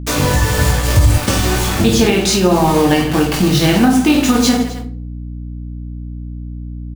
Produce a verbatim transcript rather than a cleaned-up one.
Biće reči o lepoj književnosti, čuće